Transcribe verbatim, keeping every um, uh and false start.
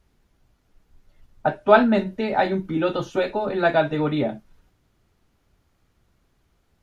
Actualmente hay un piloto sueco en la categoría.